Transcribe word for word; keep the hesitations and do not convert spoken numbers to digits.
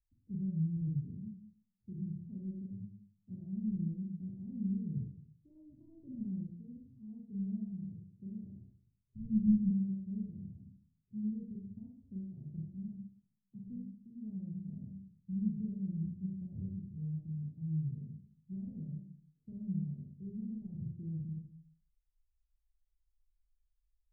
It was amazing. She's intelligent, and I knew, and I knew she already had the knowledge. She already has the know-how. It's there. She knew how to program. She needed to trust herself and ask. I could see that in her. And then I felt like this lesson that I needed. What if FOMO isn't about the fear of missing